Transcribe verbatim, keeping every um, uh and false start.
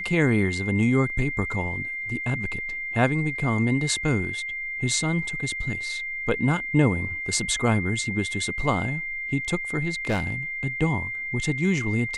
Carriers of a New York paper called The Advocate. Having become indisposed, his son took his place, but not knowing the subscribers he was to supply, he took for his guide a dog which had usually attended